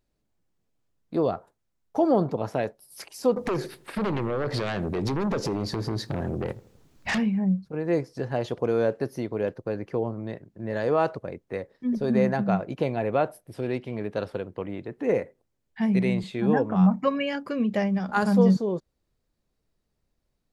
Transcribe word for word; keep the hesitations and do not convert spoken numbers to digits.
要は、顧問とかさ、付き添ってプロにもらうわけじゃないので、自分たちで練習するしかないので、はいはい。それで、じゃあ最初これをやって、次これやって、これで今日の、ね、狙いはとか言って、それでなんか意見があればっつって、それで意見が出たらそれも取り入れて、はいはい、で、練習を、まあ。なんかまとめ役みたいな感じ。あ、そうそう。